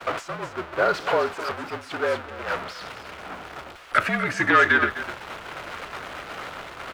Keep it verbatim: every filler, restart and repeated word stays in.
on some of the best parts of the Instagram D Ms. A few weeks ago I did